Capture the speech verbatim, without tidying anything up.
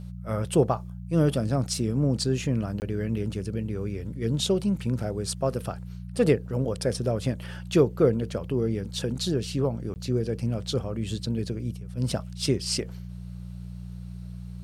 呃作罢，因而转向节目资讯栏的留言连结这边留言，原收听平台为 Spotify， 这点容我再次道歉。就个人的角度而言，诚挚的希望有机会再听到志豪律师针对这个议题的分享，谢谢。